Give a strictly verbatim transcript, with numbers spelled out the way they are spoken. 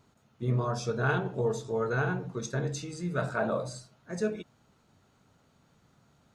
بیمار شدن، قرص خوردن، کشتن چیزی و خلاص. عجب ایده ای!